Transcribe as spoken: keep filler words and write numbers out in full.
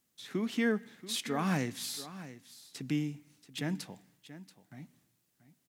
Who here strives to be gentle, right?